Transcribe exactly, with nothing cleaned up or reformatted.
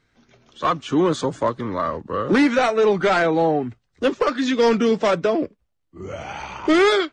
Stop chewing so fucking loud, bro. Leave that little guy alone. The fuck is you gonna do if I don't?